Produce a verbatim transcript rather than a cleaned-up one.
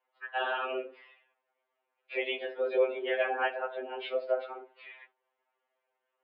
Ähm, für die Diskussion, die wir dann halt hatten, am Schluss davon.